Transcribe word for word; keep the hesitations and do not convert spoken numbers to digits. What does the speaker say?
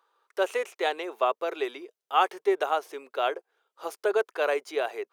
तसेच त्याने वापरलेली आठ ते दहा सिम कार्ड हस्तगत करायची आहेत.